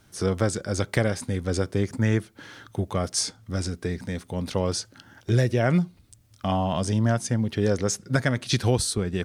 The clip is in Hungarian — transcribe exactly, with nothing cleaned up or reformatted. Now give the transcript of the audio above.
ez a keresztnév vezetéknév, kukac vezetéknév controls legyen az e-mail cím, úgyhogy ez lesz. Nekem egy kicsit hosszú egyébként